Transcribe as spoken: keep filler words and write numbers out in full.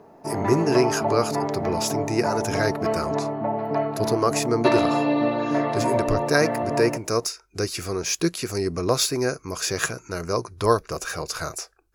in mindering gebracht op de belasting die je aan het Rijk betaalt, tot een maximumbedrag. Dus in de praktijk betekent dat dat je van een stukje van je belastingen mag zeggen naar welk dorp dat geld gaat.